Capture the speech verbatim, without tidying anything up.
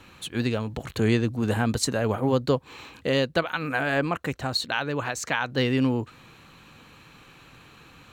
sacuudiga ama boqortooyada guud ahaanba sida ay wax u wado dabcan markay taas dhacday waxa iska cadeeyay inuu